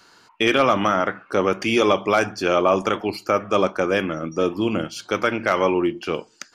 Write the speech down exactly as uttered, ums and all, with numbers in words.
Era la mar que batia la platja a l'altre costat de la cadena de dunes que tancava l'horitzó.